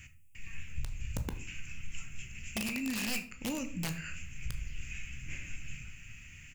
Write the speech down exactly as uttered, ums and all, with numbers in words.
Геленджик, отдых.